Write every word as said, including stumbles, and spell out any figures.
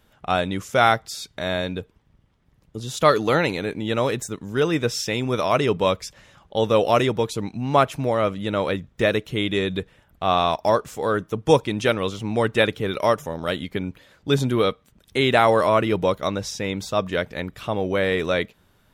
uh, new facts, and we'll just start learning it. And, you know, it's really the same with audiobooks, although audiobooks are much more of, you know, a dedicated uh, art for the book in general is just a more dedicated art form, right? You can listen to a eight-hour audiobook on the same subject and come away, like,